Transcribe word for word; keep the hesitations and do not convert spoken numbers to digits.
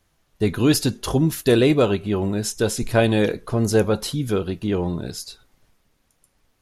Der größte Trumpf der Labour-Regierung ist, dass sie keine konservative Regierung ist.